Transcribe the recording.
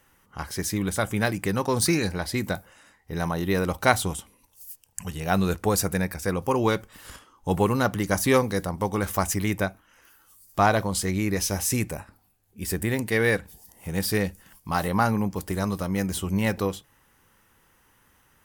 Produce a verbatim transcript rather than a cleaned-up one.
accesibles al final y que no consigues la cita en la mayoría de los casos, o llegando después a tener que hacerlo por web o por una aplicación que tampoco les facilita para conseguir esa cita. Y se tienen que ver en ese mare magnum, pues tirando también de sus nietos,